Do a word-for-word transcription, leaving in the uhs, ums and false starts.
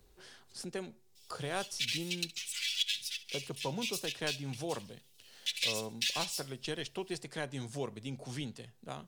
Suntem creați din... Adică pământul ăsta e creat din vorbe. Astrele cerești, totul este creat din vorbe, din cuvinte. Da?